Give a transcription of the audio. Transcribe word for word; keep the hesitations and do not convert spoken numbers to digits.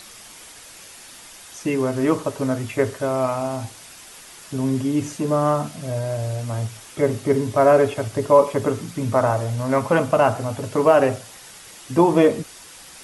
Sì, guarda, io ho fatto una ricerca lunghissima, eh, ma per, per imparare certe cose, cioè per imparare, non le ho ancora imparate, ma per trovare dove